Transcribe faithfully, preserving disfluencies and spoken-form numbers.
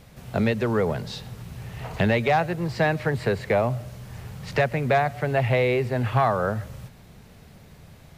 amid the ruins. And they gathered in San Francisco, stepping back from the haze and horror